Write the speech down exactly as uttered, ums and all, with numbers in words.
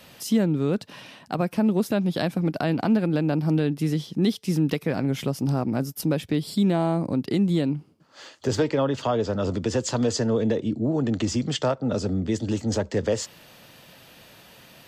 zieren wird. Aber kann Russland nicht einfach mit allen anderen Ländern handeln, die sich nicht diesem Deckel angeschlossen haben? Also zum Beispiel China und Indien. Das wird genau die Frage sein. Also bis jetzt haben wir es ja nur in der E U und den G sieben Staaten. Also im Wesentlichen sagt der Westen,